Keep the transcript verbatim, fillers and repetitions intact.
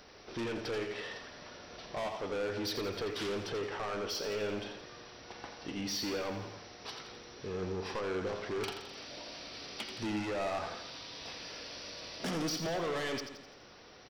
the intake off of there. He's going to take the intake harness and the E C M, and we'll fire it up here. The uh, this motor ran